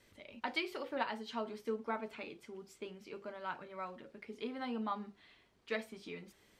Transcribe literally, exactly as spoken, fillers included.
I do sort of feel like as a child you're still gravitated towards things that you're gonna like when you're older, because even though your mum dresses you and